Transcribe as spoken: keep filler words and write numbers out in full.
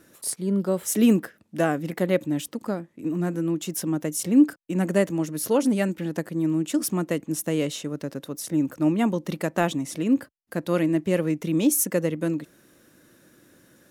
Слингов. Слинг. Да, великолепная штука. Надо научиться мотать слинг. Иногда это может быть сложно. Я, например, так и не научилась мотать настоящий вот этот вот слинг. Но у меня был трикотажный слинг, который на первые три месяца, когда ребенок